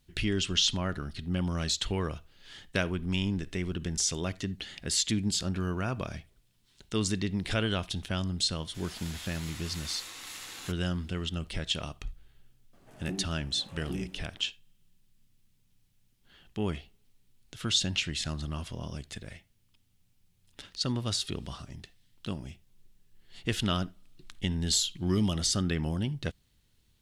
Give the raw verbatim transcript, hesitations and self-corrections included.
peers were smarter and could memorize Torah. That would mean that they would have been selected as students under a rabbi. Those that didn't cut it often found themselves working the family business. For them, there was no catch up, and at times, barely a catch. Boy, the first century sounds an awful lot like today. Some of us feel behind, don't we? If not in this room on a Sunday morning,